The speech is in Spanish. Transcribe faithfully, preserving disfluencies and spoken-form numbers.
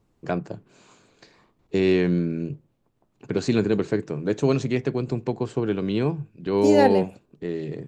Me encanta. Em, pero sí, lo entiendo perfecto. De hecho, bueno, si quieres te cuento un poco sobre lo mío. Sí, Yo dale. eh,